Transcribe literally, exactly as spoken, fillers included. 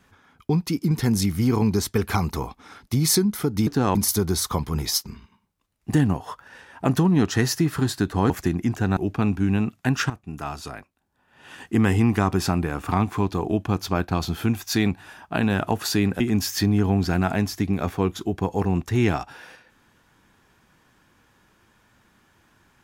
und die Intensivierung des Belcanto. Dies sind verdiente Dienste des Komponisten. Dennoch, Antonio Cesti fristet heute auf den internationalen Opernbühnen ein Schattendasein. Immerhin gab es an der Frankfurter Oper zweitausendfünfzehn eine aufsehenerregende Inszenierung seiner einstigen Erfolgsoper Orontea,